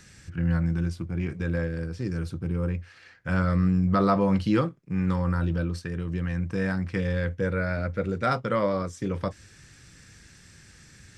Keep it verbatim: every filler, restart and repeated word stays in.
i primi anni delle superiori, delle, sì, delle superiori. Um, ballavo anch'io, non a livello serio ovviamente, anche per, per l'età, però sì, l'ho fatto